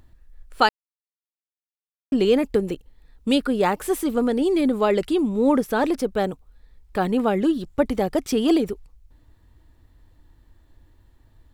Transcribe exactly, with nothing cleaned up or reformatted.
Files లేనట్టుంది. మీకు access ఇవ్వమని నేను వాళ్ళకి మూడుసార్లు చెప్పాను, కానీ వాళ్ళు ఇప్పటిదాకా చెయ్యలేదు.